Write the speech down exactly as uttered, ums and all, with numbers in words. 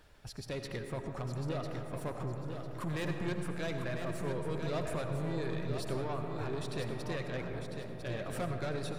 Der skal statsgæld for at kunne komme videre, og for at kunne, kunne lette byrden for Grækenland og få åbnet op for, at nye investorer har lyst til at investere i Grækenland. Og før man gør det, så